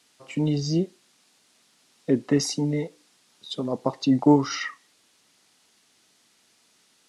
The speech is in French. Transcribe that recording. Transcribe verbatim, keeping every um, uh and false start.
La Tunisie est dessinée sur la partie gauche.